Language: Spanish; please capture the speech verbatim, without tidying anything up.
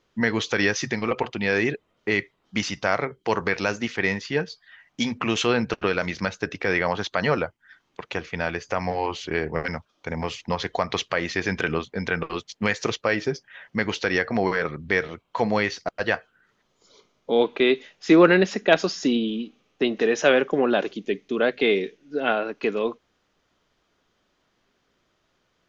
Me gustaría, si tengo la oportunidad de ir, eh, visitar por ver las diferencias, incluso dentro de la misma estética, digamos, española, porque al final estamos, eh, bueno, tenemos no sé cuántos países entre los, entre los, nuestros países. Me gustaría como ver, ver cómo es allá. Ok, sí, bueno, en ese caso, si te interesa ver como la arquitectura que ah, quedó